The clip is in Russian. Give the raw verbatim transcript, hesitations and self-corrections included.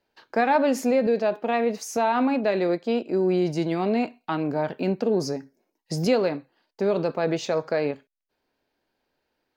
Корабль следует отправить в самый далекий и уединенный ангар интрузы. «Сделаем», – твердо пообещал Каир.